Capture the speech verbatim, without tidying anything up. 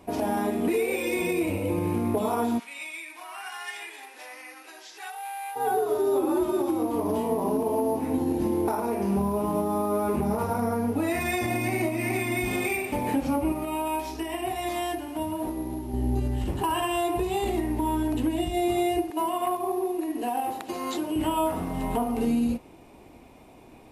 And me, watch me winding in the snow. I'm on my way, 'cause I'm lost and alone. I've been wandering long enough to know I'm leaving.